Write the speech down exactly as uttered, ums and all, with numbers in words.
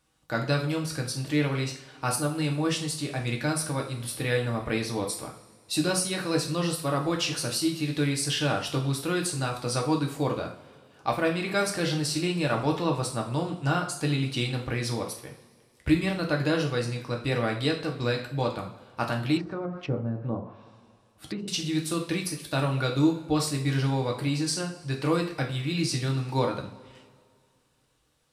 когда в нем сконцентрировались основные мощности американского индустриального производства. Сюда съехалось множество рабочих со всей территории США, чтобы устроиться на автозаводы Форда. Афроамериканское же население работало в основном на сталелитейном производстве. Примерно тогда же возникла первая гетто Black Bottom, от английского «черное дно». В тысяча девятьсот тридцать втором году, после биржевого кризиса, Детройт объявили зеленым городом.